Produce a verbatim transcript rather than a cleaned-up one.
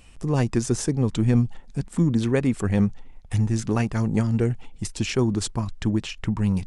The light is a signal to him that food is ready for him, and his light out yonder is to show the spot to which to bring it.